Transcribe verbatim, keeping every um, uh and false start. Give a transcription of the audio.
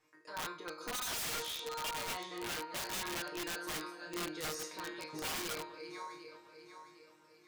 um, do a collage, and then that kind of, you know, it's like you just kind of pick one.